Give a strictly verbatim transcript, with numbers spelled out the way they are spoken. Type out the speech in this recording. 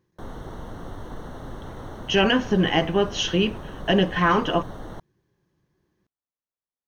Jonathan Edwards schrieb "An Account of